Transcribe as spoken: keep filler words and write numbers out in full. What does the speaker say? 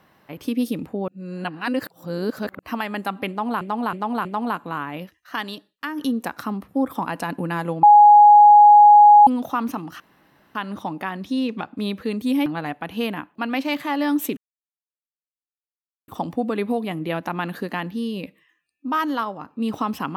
ไอ้ที่พี่ขิมพูดหนักนึกคือทำไมมันจำเป็นต้องหลักต้องหลักต้องหลักต้องหลากหลายค่ะนี้อ้างอิงจากคำพูดของอาจารย์อุณาโลมความสำคัญของการที่แบบมีพื้นที่ให้หลายๆประเทศอ่ะมันไม่ใช่แค่เรื่องสิทธิของผู้บริโภคอย่างเดียวแต่มันคือการที่บ้านเราอ่ะมีความสามารถ